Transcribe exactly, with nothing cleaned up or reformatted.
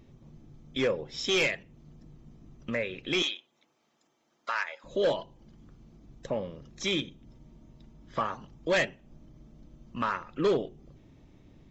有限、美丽、百货、统计、访问、马路。